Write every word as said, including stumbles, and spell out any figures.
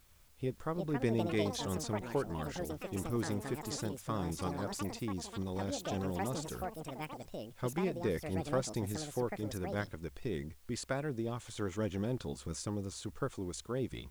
He had probably been engaged on some court-martial, imposing fifty-cent fines on absentees from the last general muster. Howbeit Dick, in thrusting his fork into the back of the pig, bespattered the officers' regimentals with some of the superfluous gravy,